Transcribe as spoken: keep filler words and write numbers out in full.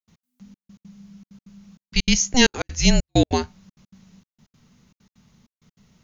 Песня «Один дома».